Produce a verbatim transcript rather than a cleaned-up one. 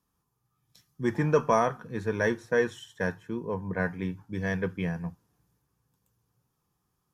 Within the park is a life-size statue of Bradley behind a piano.